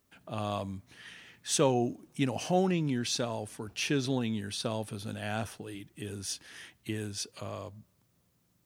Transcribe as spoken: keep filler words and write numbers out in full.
Um, so, you know, honing yourself or chiseling yourself as an athlete is, is, uh,